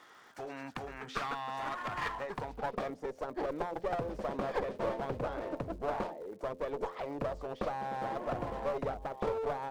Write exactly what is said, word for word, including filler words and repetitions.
Boum boum chante. Et son problème c'est simplement qu'elle s'en a quelques rondins. Ouais, quand elle whine dans son chat, et y a pas que toi.